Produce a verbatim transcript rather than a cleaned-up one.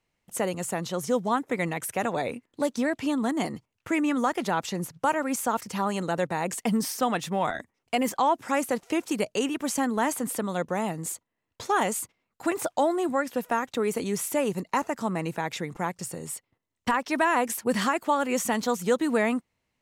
Setting essentials you'll want for your next getaway, like European linen, premium luggage options, buttery soft Italian leather bags, and so much more. And is all priced at fifty to eighty percent less than similar brands. Plus, Quince only works with factories that use safe and ethical manufacturing practices. Pack your bags with high-quality essentials you'll be wearing.